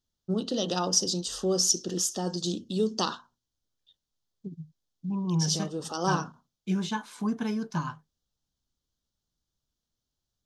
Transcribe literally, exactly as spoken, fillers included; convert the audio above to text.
Muito legal se a gente fosse para o estado de Utah. Menina, Você já você ouviu falar? eu já fui para Utah.